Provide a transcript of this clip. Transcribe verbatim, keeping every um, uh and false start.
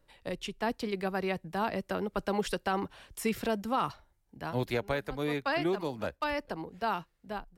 читатели говорят, да, это, ну, потому что там цифра два. Да. Вот я поэтому вот, и поэтому, клюнул, да. Поэтому, да, да.